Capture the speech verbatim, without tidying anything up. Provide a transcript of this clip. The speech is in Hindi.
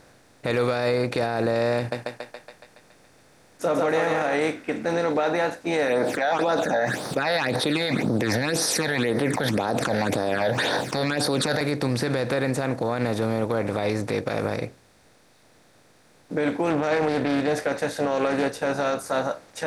हेलो भाई, क्या हाल है? सब बढ़िया भाई। कितने दिनों बाद याद किए हैं, क्या बात है? भाई एक्चुअली बिजनेस से रिलेटेड कुछ बात करना था यार। तो मैं सोचा था कि तुमसे बेहतर इंसान कौन है जो मेरे को एडवाइस दे पाए भाई। बिल्कुल भाई, मुझे बिजनेस का अच्छा सा नॉलेज, अच्छा सा, सा अच्छा